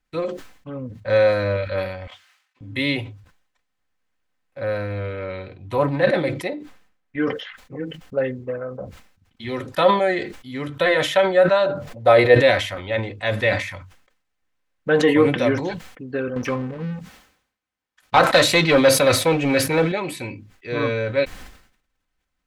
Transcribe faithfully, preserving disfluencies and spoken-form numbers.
Ee, bir e, dorm ne demekti? Yurt. Yurtla ilgili herhalde. Yurtta mı? Yurtta yaşam ya da dairede yaşam. Yani evde yaşam. Bence Konu yurttur da yurt. bu. Biz de öğrenci olmalı. Hatta şey diyor mesela son cümlesini biliyor musun? Hı. Ee,